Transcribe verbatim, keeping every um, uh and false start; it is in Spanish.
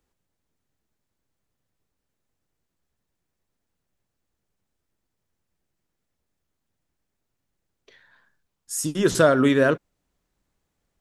Sí, o sea, lo ideal